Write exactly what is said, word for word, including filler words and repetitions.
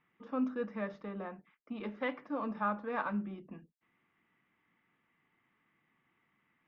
von Drittherstellern, die Effekte und Hardware anbieten.